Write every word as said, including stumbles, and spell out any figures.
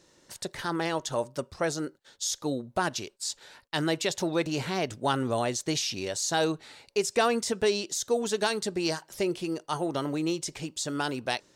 to come out of the present school budgets, and they've just already had one rise this year. So it's going to be, schools are going to be thinking, oh, hold on, we need to keep some money back.